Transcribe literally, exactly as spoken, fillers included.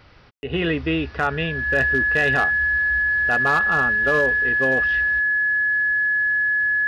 Hili bi kamin behu keha. Tamaan lo evosh.